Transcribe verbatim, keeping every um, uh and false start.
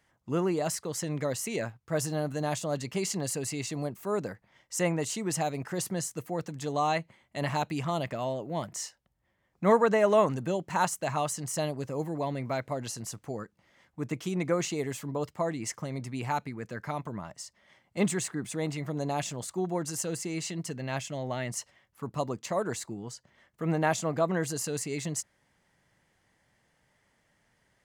Lily Eskelsen Garcia, president of the National Education Association, went further, saying that she was having Christmas, the fourth of July, and a happy Hanukkah all at once. Nor were they alone. The bill passed the House and Senate with overwhelming bipartisan support, with the key negotiators from both parties claiming to be happy with their compromise. Interest groups ranging from the National School Boards Association to the National Alliance for Public Charter Schools, from the National Governors Association